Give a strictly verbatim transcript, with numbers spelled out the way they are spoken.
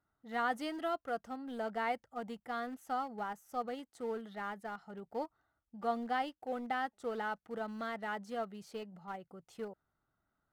राजेन्द्र प्रथमलगायत अधिकांश वा सबै चोल राजाहरूको गङ्गाइकोन्डा चोलापुरममा राज्याभिषेक भएको थियो।